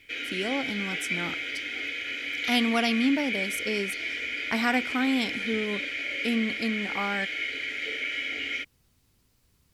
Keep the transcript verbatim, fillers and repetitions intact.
feel and what's not. And what I mean by this is I had a client who in in our